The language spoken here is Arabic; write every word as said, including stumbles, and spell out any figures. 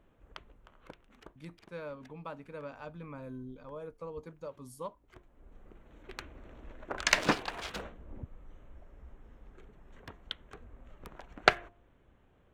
جيت جم بعد كده بقى قبل ما الاوائل الطلبه تبدا بالظبط،